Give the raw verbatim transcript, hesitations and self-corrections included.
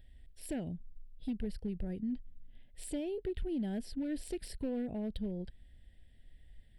So, he briskly brightened, say between us we're six score all told.